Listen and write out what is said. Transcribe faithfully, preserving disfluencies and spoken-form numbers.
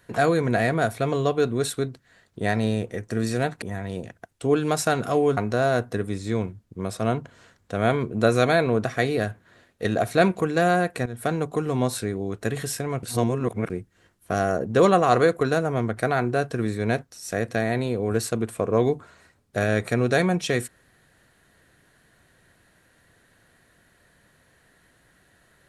قوي من ايام افلام الابيض واسود. يعني التلفزيونات يعني طول مثلا اول عندها التلفزيون مثلا. تمام، ده زمان وده حقيقة. الافلام كلها كان الفن كله مصري وتاريخ السينما كله مصري. فالدول العربية كلها لما ما كان عندها تلفزيونات ساعتها يعني ولسه بيتفرجوا، آه كانوا دايما شايفين